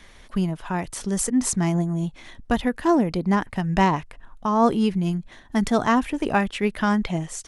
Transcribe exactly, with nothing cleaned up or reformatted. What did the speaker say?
Queen of Hearts listened smilingly, but her color did not come back all evening until after the archery contest.